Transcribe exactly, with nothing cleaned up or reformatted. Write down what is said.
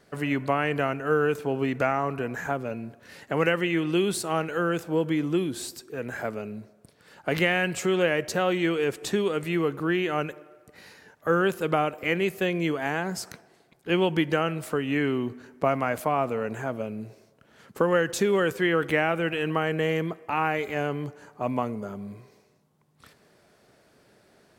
Whatever you bind on earth will be bound in heaven, and whatever you loose on earth will be loosed in heaven. Again, truly I tell you, if two of you agree on earth about anything you ask, it will be done for you by my Father in heaven. For where two or three are gathered in my name, I am among them.